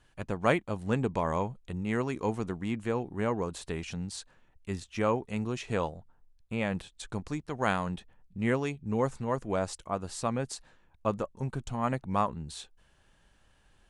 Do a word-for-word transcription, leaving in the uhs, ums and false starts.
At the right of Lindaborough and nearly over the Reedville Railroad stations is Joe English Hill, and, to complete the round, nearly north-northwest are the summits of the Unkatonic Mountains.